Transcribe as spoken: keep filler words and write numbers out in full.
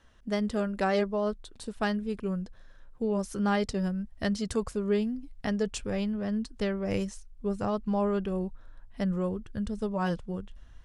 Then turned Geirbald to find Wiglund, who was nigh to him, and he took the ring, and the twain went their ways without more ado, and rode into the wildwood.